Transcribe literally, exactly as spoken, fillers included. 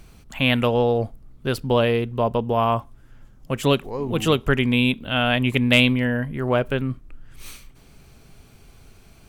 handle, this blade, blah blah blah, which look Whoa. which look pretty neat. Uh, and you can name your, your weapon.